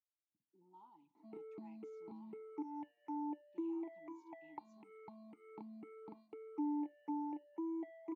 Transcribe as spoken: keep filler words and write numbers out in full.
Life attracts life, the alchemist answered.